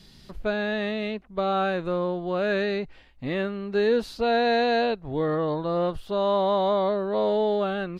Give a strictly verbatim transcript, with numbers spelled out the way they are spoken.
Faint by the way in this sad world of sorrow and